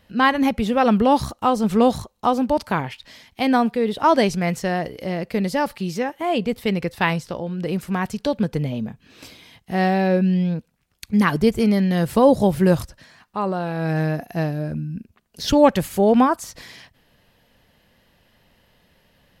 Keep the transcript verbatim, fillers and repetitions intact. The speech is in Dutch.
Maar dan heb je zowel een blog als een vlog als een podcast. En dan kun je dus al deze mensen uh, kunnen zelf kiezen. Hey, dit vind ik het fijnste om de informatie tot me te nemen. Um, nou, dit in een uh, vogelvlucht alle uh, soorten formats.